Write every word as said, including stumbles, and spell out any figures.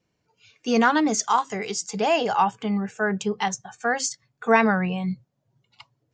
The anonymous author is today often referred to as the first grammarian.